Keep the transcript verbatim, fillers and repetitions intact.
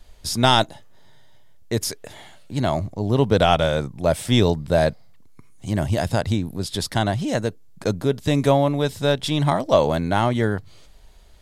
it's not, it's, you know, a little bit out of left field that, you know, he, I thought he was just kind of, he had a, a good thing going with uh, Jean Harlow, and now you're,